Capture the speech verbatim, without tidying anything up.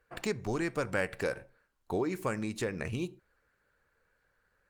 के बोरे पर बैठकर कोई फर्नीचर नहीं,